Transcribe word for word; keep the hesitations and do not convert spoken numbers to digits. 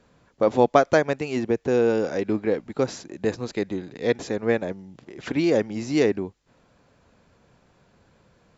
But for part-time I think it's better I do Grab because there's no schedule as and when I'm free I'm easy I do